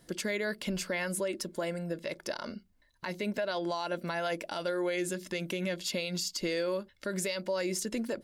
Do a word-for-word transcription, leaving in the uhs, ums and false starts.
perpetrator can translate to blaming the victim. I think that a lot of my like other ways of thinking have changed too. For example, I used to think that